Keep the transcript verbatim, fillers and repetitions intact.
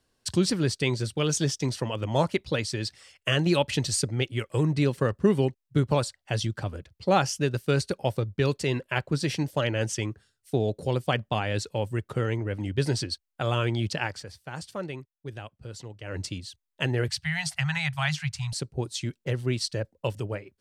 exclusive listings, as well as listings from other marketplaces, and the option to submit your own deal for approval, Boopos has you covered. Plus, they're the first to offer built-in acquisition financing for qualified buyers of recurring revenue businesses, allowing you to access fast funding without personal guarantees. And their experienced M and A advisory team supports you every step of the way.